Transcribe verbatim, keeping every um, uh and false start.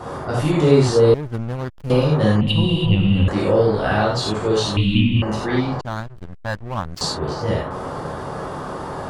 A few days later, the miller came and told him that the old ass, which was to be beaten three times and fed once, was dead.